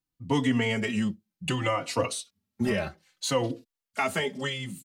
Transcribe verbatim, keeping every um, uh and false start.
boogeyman that you do not trust. Yeah. So I think we've